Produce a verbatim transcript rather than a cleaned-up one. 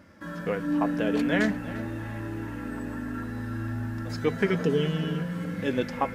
Let's go ahead and pop that in there. Let's go pick up the one in the top